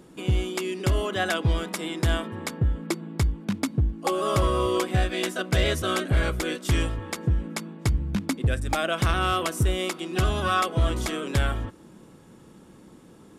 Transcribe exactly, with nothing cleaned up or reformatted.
And you know that I want it now. Oh, heaven's a place on earth with you. It doesn't matter how I sing, you know I want you now.